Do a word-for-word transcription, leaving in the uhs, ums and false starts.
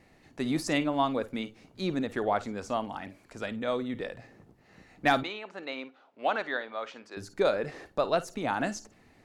that you sang along with me, even if you're watching this online, because I know you did. Now, being able to name one of your emotions is good, but let's be honest,